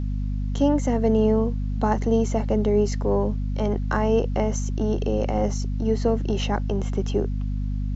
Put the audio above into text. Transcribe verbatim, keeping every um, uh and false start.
Kings Avenue, Bartley Secondary School and I S E A S Yusof Ishak Institute.